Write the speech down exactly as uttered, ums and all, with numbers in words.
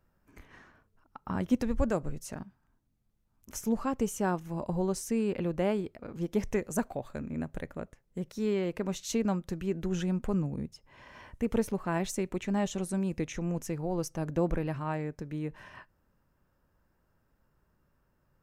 які тобі подобаються. Вслухатися в голоси людей, в яких ти закоханий, наприклад, які якимось чином тобі дуже імпонують. Ти прислухаєшся і починаєш розуміти, чому цей голос так добре лягає тобі